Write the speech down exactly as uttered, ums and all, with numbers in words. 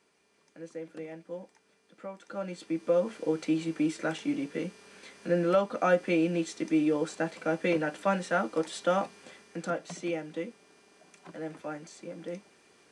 and the same for the endport. The protocol needs to be both, or T C P slash U D P. And then the local I P needs to be your static I P. Now to find this out, go to start and type C M D, and then find C M D.